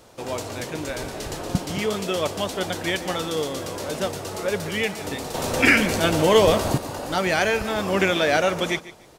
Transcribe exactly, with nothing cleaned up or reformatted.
ಯಾಕಂದರೆ ಈ ಒಂದು ಅಟ್ಮಾಸ್ಫಿಯರ್ನ ಕ್ರಿಯೇಟ್ ಮಾಡೋದು it's a very brilliant thing. And moreover ನಾವು ಯಾರ್ಯಾರನ್ನ ನೋಡಿರಲ್ಲ, ಯಾರ್ಯಾರ ಬಗ್ಗೆ